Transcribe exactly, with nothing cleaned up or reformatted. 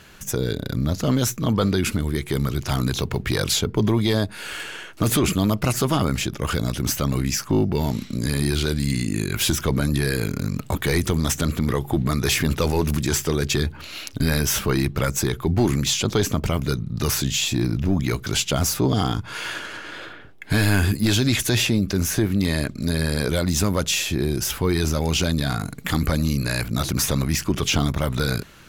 Natomiast no, będę już miał wiek emerytalny, to po pierwsze. Po drugie, no cóż, no napracowałem się trochę na tym stanowisku, bo jeżeli wszystko będzie okej, to w następnym roku będę świętował dwudziestolecie swojej pracy jako burmistrz. To jest naprawdę dosyć długi okres czasu, a jeżeli chce się intensywnie realizować swoje założenia kampanijne na tym stanowisku, to trzeba naprawdę